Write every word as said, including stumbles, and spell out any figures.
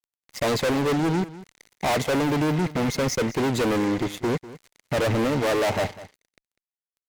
Science वालों के लिए भी, आर्ट्स वालों के लिए भी, होम साइंस सबके लिए जनरल इंग्लिश रहने वाला है।